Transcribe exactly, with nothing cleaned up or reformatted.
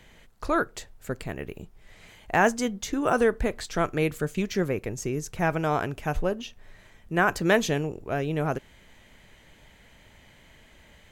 clerked for Kennedy, as did two other picks Trump made for future vacancies, Kavanaugh and Kethledge. Not to mention, uh, you know how the